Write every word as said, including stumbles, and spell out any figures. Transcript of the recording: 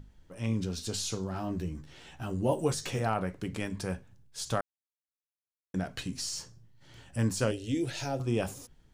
angels just surrounding, and what was chaotic began to start in that peace. And so you have the authority